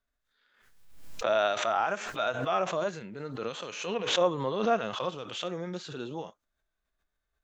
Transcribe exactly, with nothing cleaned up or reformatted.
ف... فعارف بقت بعرف اوازن بين الدراسه والشغل بسبب الموضوع ده، لان خلاص بقى بشتغل يومين بس في الاسبوع.